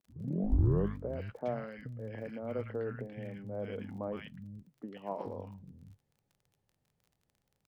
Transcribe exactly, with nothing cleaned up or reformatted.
At that time, it had not occurred to him that it might be hollow.